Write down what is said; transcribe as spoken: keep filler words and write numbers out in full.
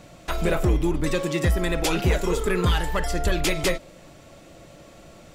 मेरा फ्लो दूर भेजा तुझे जैसे मैंने बॉल किया, तो स्प्रिंट मार फट से चल गेट गेट।